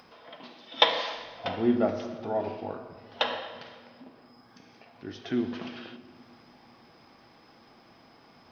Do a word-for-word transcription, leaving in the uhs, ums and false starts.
I believe that's the throttle port. There's two.